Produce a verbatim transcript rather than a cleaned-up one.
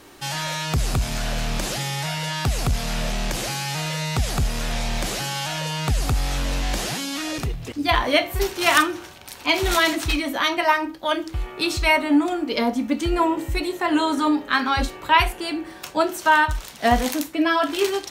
Ja, jetzt sind wir am Ende meines Videos angelangt und ich werde nun äh, die Bedingungen für die Verlosung an euch preisgeben. Und zwar, äh, das ist genau diese